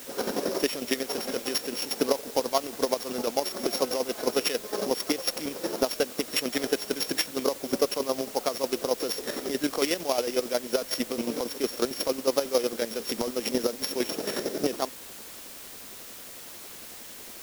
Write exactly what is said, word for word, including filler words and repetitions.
w tysiąc dziewięćset czterdziestym szóstym roku porwany, uprowadzony do Moskwy, sądzony w procesie moskiewskim. Następnie w tysiąc dziewięćset czterdziestym siódmym roku wytoczono mu pokazowy proces nie tylko jemu, ale i organizacji Polskiego Stronnictwa Ludowego i organizacji Wolność i Niezawisłość. Tam